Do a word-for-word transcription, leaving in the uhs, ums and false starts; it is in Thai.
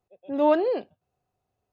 ลุ้น